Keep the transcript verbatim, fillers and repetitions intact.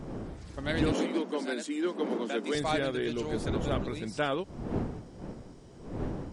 Yo sigo convencido, como consecuencia de lo que se nos ha presentado,